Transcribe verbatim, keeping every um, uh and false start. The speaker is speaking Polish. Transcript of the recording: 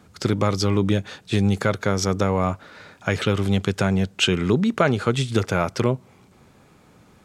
który bardzo lubię. Dziennikarka zadała Eichlerówie pytanie, czy lubi pani chodzić do teatru?